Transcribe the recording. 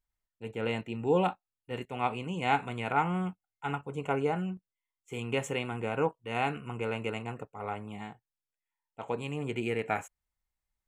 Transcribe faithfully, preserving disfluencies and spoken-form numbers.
Gejala yang timbul dari tungau ini ya menyerang anak kucing kalian sehingga sering menggaruk dan menggeleng-gelengkan kepalanya. Takutnya ini menjadi iritasi.